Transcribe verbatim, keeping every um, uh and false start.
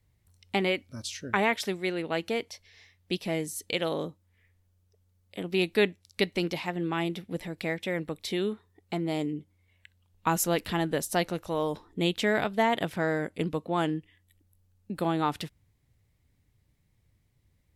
And it, that's true. I actually really like it because it'll, it'll be a good, good thing to have in mind with her character in book two. And then also like kind of the cyclical nature of that, of her in book one going off to